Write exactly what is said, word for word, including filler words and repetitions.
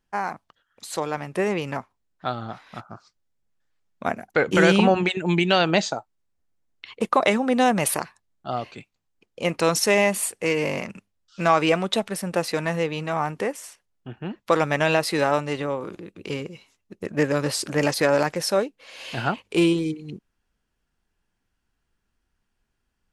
Ah, solamente de vino. Ah, ajá. Bueno, Pero, pero es y como un vino, un vino de mesa. es, co- es un vino de mesa. Ah, ok. Entonces, eh, no había muchas presentaciones de vino antes, Ujú. por lo menos en la ciudad donde yo, eh, de, de donde s- de la ciudad de la que soy. Ajá. Y